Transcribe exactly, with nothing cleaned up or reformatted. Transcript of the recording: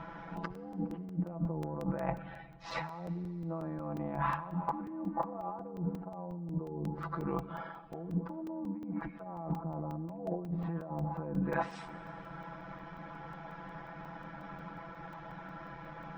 たところで車輪のように迫力あるサウンドを作る音のビクターからのお知らせです。